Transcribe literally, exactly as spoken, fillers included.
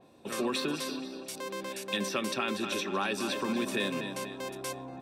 forces, and sometimes it just rises from within.